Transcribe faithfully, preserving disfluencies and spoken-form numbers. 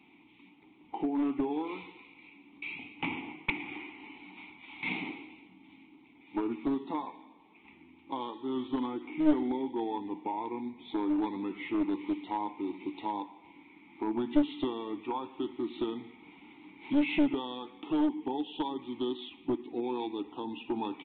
corner door, ready for the top. Uh, there's an IKEA logo on the bottom, so you want to make sure that the top is the top. But we just uh, dry fit this in. You should uh, coat both sides of this with oil that comes from IKEA.